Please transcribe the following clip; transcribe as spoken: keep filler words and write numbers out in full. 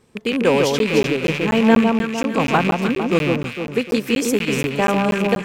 Tiến độ xây dựng từ hai năm xuống còn ba mươi chín tuần, với chi phí xây dựng cao hơn gấp